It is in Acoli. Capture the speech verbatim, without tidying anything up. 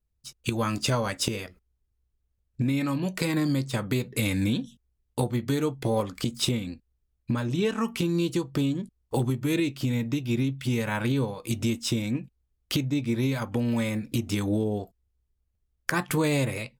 i wang cawa acel. Nino mukene me cabit eni obibedo pol ki ceng ma lietro ki ng'ico piny obibedo i kine digiri pyera aryo i die ceng ki digiri abungwen i die wor. Ka twere